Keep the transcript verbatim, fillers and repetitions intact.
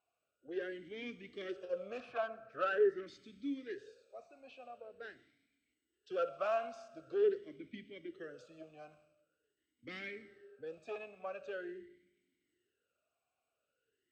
We are involved because our mission drives us to do this. What's the mission of our bank? To advance the good of the people of the currency union by maintaining monetary